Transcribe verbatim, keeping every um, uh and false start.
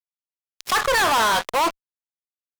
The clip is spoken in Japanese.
さくらは東